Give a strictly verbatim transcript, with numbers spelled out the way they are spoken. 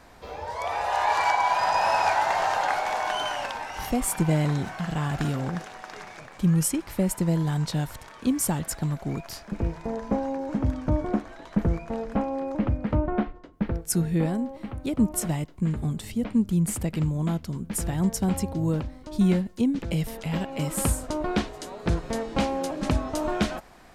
Festivalradio. Die Musikfestivallandschaft im Salzkammergut. Zu hören jeden zweiten und vierten Dienstag im Monat um zweiundzwanzig Uhr hier im F R S.